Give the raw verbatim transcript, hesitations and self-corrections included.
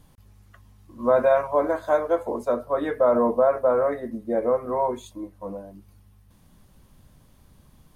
و در حال خلق فرصتهای برابر برای دیگران رشد میکنند.